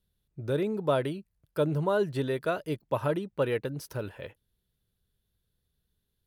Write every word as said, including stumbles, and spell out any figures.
दरिंगबाड़ी कंधमाल जिले का एक पहाड़ी पर्यटन स्थल है।